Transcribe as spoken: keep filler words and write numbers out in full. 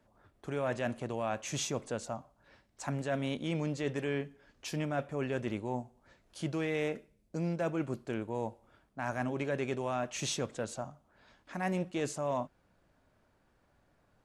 두려워하지 않게 도와주시옵소서. 잠잠히 이 문제들을 주님 앞에 올려드리고 기도의 응답을 붙들고 나아가는 우리가 되게 도와주시옵소서. 하나님께서